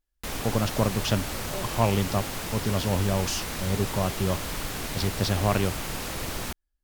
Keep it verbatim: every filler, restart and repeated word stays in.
kokonaiskuormituksen hallinta, potilasohjaus, edukaatio ja sitten se harjo,